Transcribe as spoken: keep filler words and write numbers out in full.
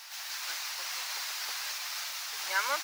Vediamo.